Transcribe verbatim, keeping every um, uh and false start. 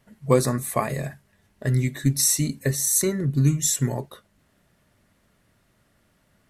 was on fire, and you could see a thin blue smoke.